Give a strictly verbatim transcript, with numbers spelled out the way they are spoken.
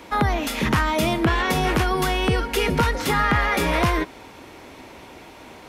I admire the way you keep on trying.